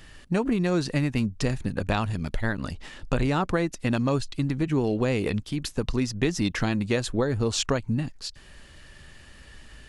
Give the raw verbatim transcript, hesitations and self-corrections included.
Nobody knows anything definite about him apparently, but he operates in a most individual way and keeps the police busy trying to guess where he'll strike next.